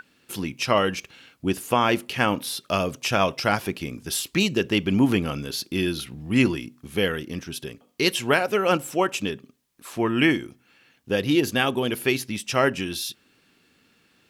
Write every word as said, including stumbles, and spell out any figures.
charged with five counts of child trafficking. The speed that they've been moving on this is really very interesting. It's rather unfortunate for Liu that he is now going to face these charges